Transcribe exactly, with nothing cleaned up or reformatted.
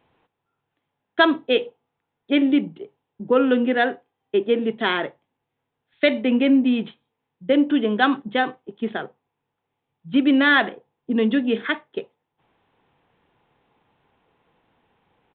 kam e ƴellidde gollongiral e ƴellitaare fedde ngendiiji dentuje ngam jam e kisal jibinaaɓe ina jogii hakke